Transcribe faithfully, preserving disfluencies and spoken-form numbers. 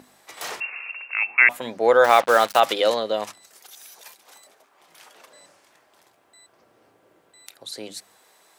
From Border Hopper on top of yellow, though. We'll see. Just